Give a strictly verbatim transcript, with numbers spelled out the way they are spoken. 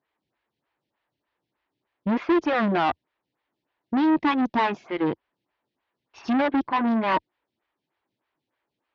無施錠の入荷に対する忍び込みが